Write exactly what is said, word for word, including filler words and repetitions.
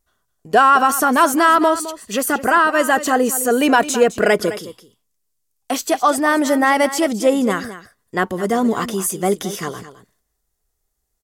Dáva sa na známosť, že sa práve začali slimačie preteky. Ešte oznám, že najväčšie v dejinách, napovedal mu akýsi veľký chalan.